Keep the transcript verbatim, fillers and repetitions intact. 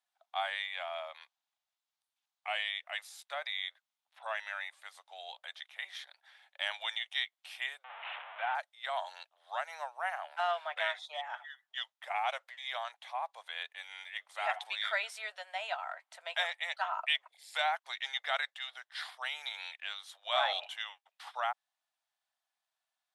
I, um, I, I studied primary physical education, and when you get kids that young running around, oh my gosh, they, yeah, you, you gotta be on top of it, and exactly, you have to be crazier than they are to make and, them stop. Exactly, and you gotta do the training as well, right, to practice